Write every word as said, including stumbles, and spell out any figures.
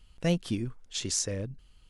"Thank you," she said.